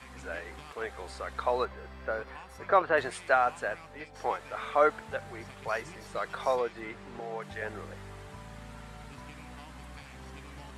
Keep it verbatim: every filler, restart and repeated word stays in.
is a clinical psychologist. So the conversation starts at this point, the hope that we place in psychology more generally.